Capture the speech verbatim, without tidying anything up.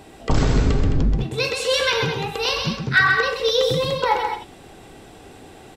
पिछले छह महीने से आपने फीस नहीं भरी।